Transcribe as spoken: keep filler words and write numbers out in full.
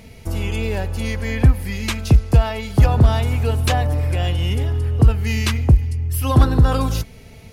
Теряя тебе любви, читая ее в моих глазах дыхание, лови сломанный наручник.